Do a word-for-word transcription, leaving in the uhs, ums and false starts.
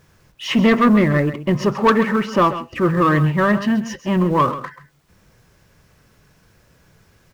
She never married and supported herself through her inheritance and work.